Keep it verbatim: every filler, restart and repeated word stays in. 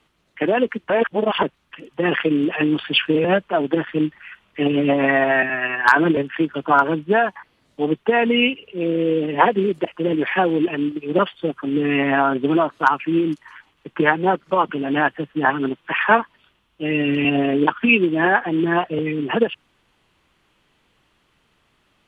كذلك الطائرة وضحت داخل المستشفيات أو داخل آه عملهم في قطاع غزة، وبالتالي آه هذه الاحتلال يحاول أن يرسخ لزملاء الصحفيين اتهامات باطلة لا أساس لها من الصحة. آه يقيننا أن آه الهدف